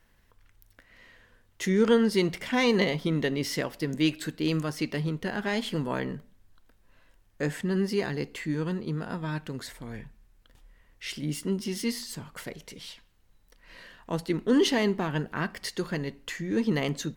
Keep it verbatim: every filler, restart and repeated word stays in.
Türen sind keine Hindernisse auf dem Weg zu dem, was Sie dahinter erreichen wollen. Öffnen Sie alle Türen immer erwartungsvoll. Schließen Sie sie sorgfältig. Aus dem unscheinbaren Akt, durch eine Tür hineinzugehen,